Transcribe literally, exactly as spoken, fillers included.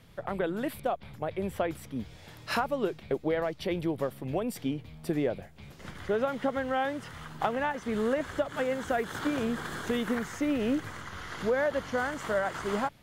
I'm going to lift up my inside ski. Have a look at where I change over from one ski to the other. So as I'm coming round, I'm going to actually lift up my inside ski so you can see where the transfer actually happens.